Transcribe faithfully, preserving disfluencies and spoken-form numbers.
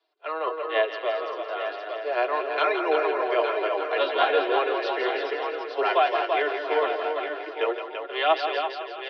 I don't know. Yeah, it's about fifty thousand. Yeah, I don't, I don't even know where I'm going. I just, I just want to experience it. We'll find out here in Florida. It'll be awesome.